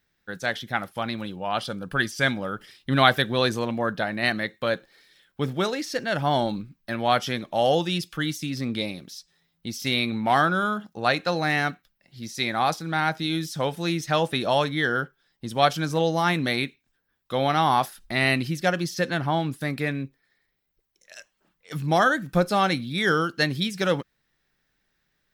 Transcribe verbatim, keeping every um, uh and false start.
It's actually kind of funny when you watch them. They're pretty similar, even though I think Willie's a little more dynamic. But with Willie sitting at home and watching all these preseason games, he's seeing Marner light the lamp. He's seeing Austin Matthews. Hopefully he's healthy all year. He's watching his little line mate going off, and he's got to be sitting at home thinking, if Marner puts on a year, then he's going to